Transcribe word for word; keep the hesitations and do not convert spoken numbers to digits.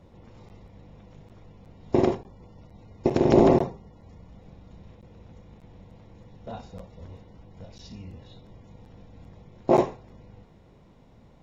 That's not funny. That's serious.